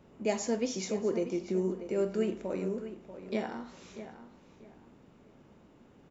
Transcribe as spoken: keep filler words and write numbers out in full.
their service is so good that they do they will do it for you yeah